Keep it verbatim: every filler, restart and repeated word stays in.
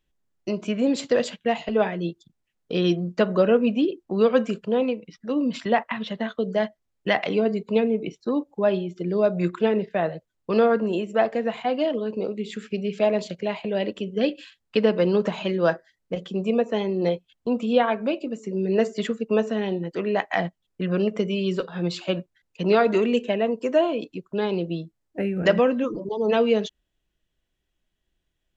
انت دي مش هتبقى شكلها حلو عليكي. إيه، طب جربي دي، ويقعد يقنعني باسلوب مش لا مش هتاخد ده، لا يقعد يقنعني باسلوب كويس اللي هو بيقنعني فعلا، ونقعد نقيس بقى كذا حاجه لغايه ما يقول لي شوفي دي فعلا شكلها حلو عليكي ازاي، كده بنوته حلوه. لكن دي مثلا انت هي عاجباكي بس لما الناس تشوفك مثلا هتقول لا البنوته دي ذوقها مش حلو. كان يقعد يقول لي كلام كده يقنعني بيه. ايوه، ده ايوه. برضو ان انا ناويه